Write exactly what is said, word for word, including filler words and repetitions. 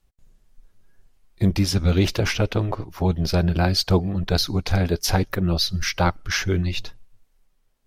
In dieser Berichterstattung wurden seine Leistungen und das Urteil der Zeitgenossen stark beschönigt.